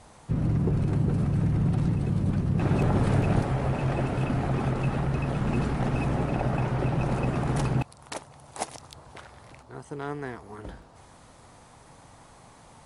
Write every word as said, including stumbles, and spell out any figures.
Nothing on that one.